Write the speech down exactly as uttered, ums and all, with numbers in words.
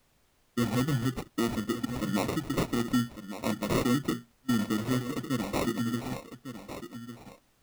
We hebben het over de gelassenverstrekking aan patiënten die een dergelijke apparaten in de